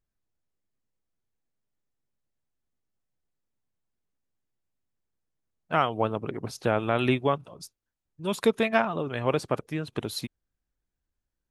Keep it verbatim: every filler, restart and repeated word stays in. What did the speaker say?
Ah, bueno, porque pues ya la Liga no, es no es que tenga los mejores partidos, pero sí